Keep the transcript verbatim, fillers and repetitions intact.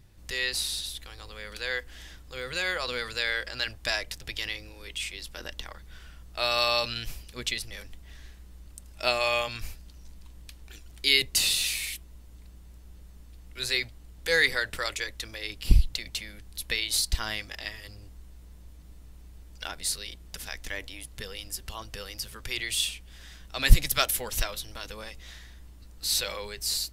this, going all the way over there, all the way over there, all the way over there, and then back to the beginning, which is by that tower, um, which is noon. Um, it was a very hard project to make due to space, time, and obviously the fact that I'd used billions upon billions of repeaters. Um, I think it's about four thousand, by the way. So it's